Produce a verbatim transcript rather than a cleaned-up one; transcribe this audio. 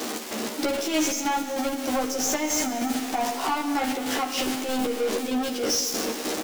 The case is now moving towards assessment of how much the captured data will images.